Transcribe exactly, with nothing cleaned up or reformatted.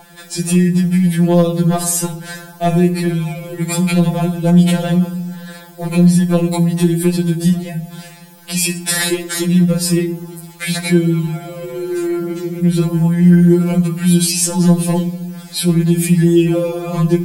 C'était début du mois de mars, avec euh, le grand carnaval, l'ami carême, organisé par le comité des fêtes de Digne, qui s'est très très bien passé, puisque euh, nous avons eu un peu plus de six cents enfants sur le défilé euh, en départ.